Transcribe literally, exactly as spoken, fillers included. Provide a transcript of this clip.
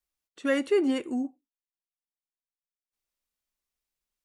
Tu as étudié où?